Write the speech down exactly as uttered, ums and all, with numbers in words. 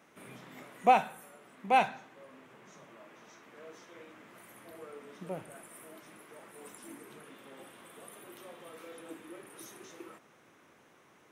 বাহ বাহ বাহ